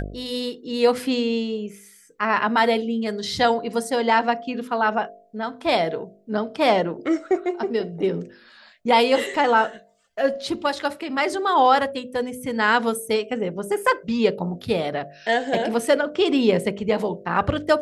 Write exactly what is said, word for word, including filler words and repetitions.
e, e eu fiz a amarelinha no chão, e você olhava aquilo e falava, não quero, não quero. Ah, meu Deus. E aí eu fiquei lá, eu, tipo, acho que eu fiquei mais de uma hora tentando ensinar você, quer dizer, você sabia como que era, uhum. É que você não queria, você queria voltar para o teu